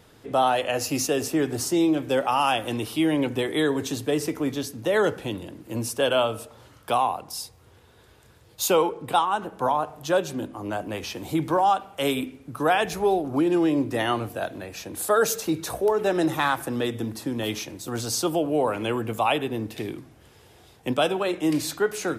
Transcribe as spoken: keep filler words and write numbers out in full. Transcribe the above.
by, as he says here, the seeing of their eye and the hearing of their ear, which is basically just their opinion instead of God's. So God brought judgment on that nation. He brought a gradual winnowing down of that nation. First, he tore them in half and made them two nations. There was a civil war and they were divided in two. And by the way, in Scripture,